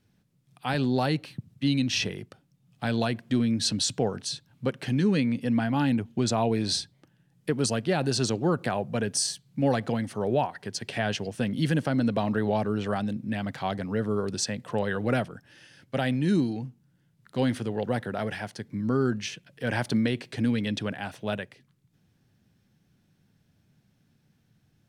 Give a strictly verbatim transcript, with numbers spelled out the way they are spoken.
I like being in shape. I like doing some sports, but canoeing in my mind was always, it was like, yeah, this is a workout, but it's more like going for a walk. It's a casual thing, even if I'm in the Boundary Waters or on the Namakagon River or the Saint Croix or whatever. But I knew going for the world record, I would have to merge, I would have to make canoeing into an athletic